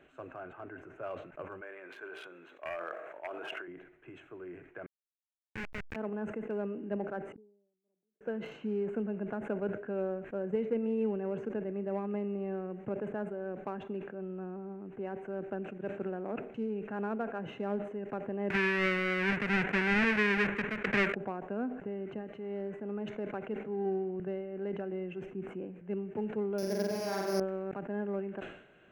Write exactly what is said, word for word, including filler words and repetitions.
sometimes hundreds of thousands of Romanian citizens are on the street peacefully. Românească este o democrație și sunt încântat să văd că zeci de mii, uneori sute de mii de oameni protestează pașnic în piață pentru drepturile lor. Și Canada, ca și alți parteneri internaționali, este foarte preocupată de ceea ce se numește pachetul de legi ale justiției. Din punctul de vedere al partenerilor internaționali,